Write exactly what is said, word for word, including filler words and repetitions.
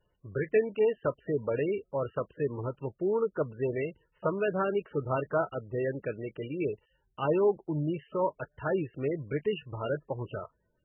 Britain के सबसे बड़े और सबसे महत्वपूर्ण कब्जे में संवैधानिक सुधार का अध्ययन करने के लिए आयोग उन्नीस सौ अट्ठाईस में ब्रिटिश भारत पहुंचा।